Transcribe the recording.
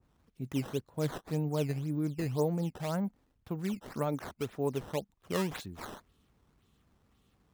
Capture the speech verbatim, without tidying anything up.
It is a question whether he will be home in time to reach Rugs before the shop closes.